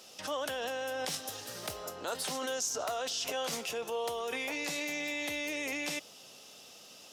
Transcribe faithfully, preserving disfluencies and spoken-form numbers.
کنه نتونست اشکم که باری